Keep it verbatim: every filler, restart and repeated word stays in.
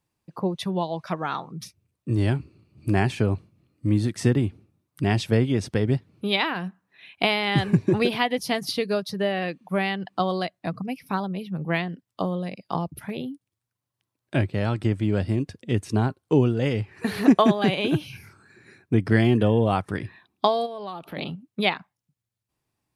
cool to walk around. Yeah. Nashville, Music City, Nash Vegas, baby. Yeah. And we had the chance to go to the Grand Ole... Como é que fala mesmo? Grand Ole Opry. Okay, I'll give you a hint. It's not Ole. Ole. The Grand Ole Opry. Ole Opry. Yeah.